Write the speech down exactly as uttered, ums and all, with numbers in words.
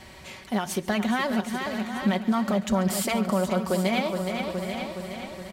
Alors c'est pas grave, maintenant quand on le sait, qu'on le reconnaît,